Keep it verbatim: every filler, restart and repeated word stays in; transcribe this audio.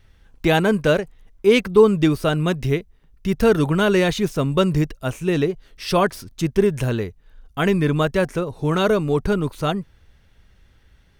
त्यानंतर एक दोन दिवसांमध्ये तिथं रुग्णालयाशी संबंधित असलेले शॉट्स चित्रित झाले आणि निर्मात्याचं होणारं मोठं नुकसान